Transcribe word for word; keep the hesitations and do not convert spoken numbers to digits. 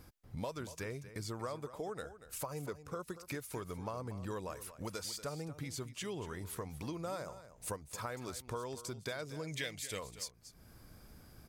Mother's Day is around the corner. Find the perfect gift for the mom in your life with a stunning piece of jewelry from Blue Nile. From timeless pearls to dazzling gemstones.